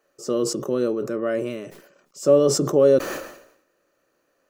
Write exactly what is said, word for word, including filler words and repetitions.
Solo Sikoa with the right hand. Solo Sikoa